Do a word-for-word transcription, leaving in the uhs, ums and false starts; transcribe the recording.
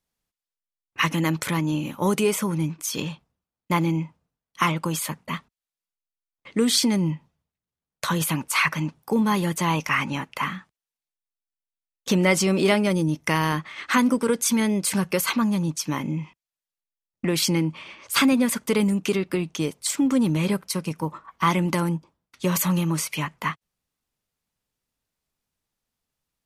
막연한 불안이 어디에서 오는지 나는 알고 있었다. 루시는 더 이상 작은 꼬마 여자아이가 아니었다. 김나지움 일 학년이니까 한국으로 치면 중학교 삼 학년이지만 루시는 사내 녀석들의 눈길을 끌기에 충분히 매력적이고 아름다운 여성의 모습이었다.